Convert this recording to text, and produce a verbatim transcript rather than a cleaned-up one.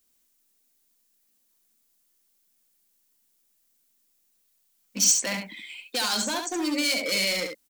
İşte, ya zaten hani, eee